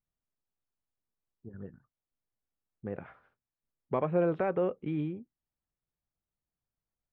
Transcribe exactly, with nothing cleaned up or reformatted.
Ya, mira. Mira, va a pasar el rato y